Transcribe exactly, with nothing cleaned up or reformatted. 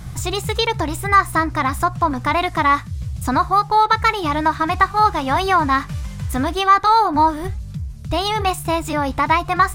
知りすぎるとリスナーさんからそっぽ向かれるから、その方向ばかりやるのはめた方が良いような。紬はどう思う？っていうメッセージをいただいてます。